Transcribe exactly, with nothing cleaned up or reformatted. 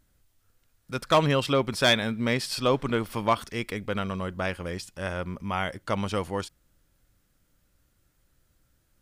Dat kan heel slopend zijn. En het meest slopende verwacht ik... Ik ben er nog nooit bij geweest. Um, maar ik kan me zo voorstellen...